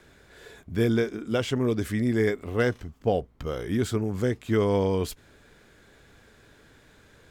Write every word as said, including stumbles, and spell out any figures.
del, lasciamelo definire, rap pop. Io sono un vecchio